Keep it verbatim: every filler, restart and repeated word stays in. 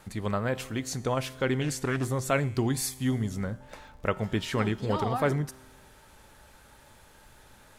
tipo, na Netflix, então acho que ficaria meio estranho eles lançarem dois filmes, né? Pra competir um ali com o outro. Não faz muito